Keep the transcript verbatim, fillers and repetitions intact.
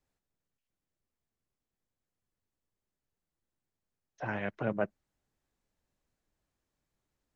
ใช่ครับเพิ่มมา